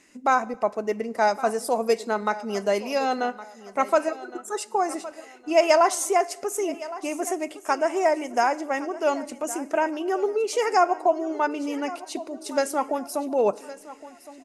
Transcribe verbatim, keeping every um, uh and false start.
Barbie para poder brincar, fazer sorvete na maquininha da Eliana, para fazer essas coisas. E aí elas se, tipo assim, e aí você vê que cada realidade vai mudando. Tipo assim, para mim eu não me enxergava como uma menina que tipo tivesse uma condição boa.